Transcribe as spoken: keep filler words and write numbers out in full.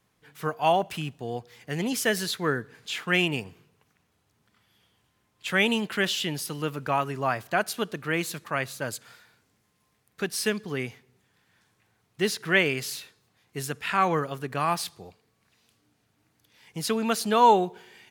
for all people. And then he says this word, training. Training Christians to live a godly life. That's what the grace of Christ does. Put simply, this grace is the power of the gospel. And so we must know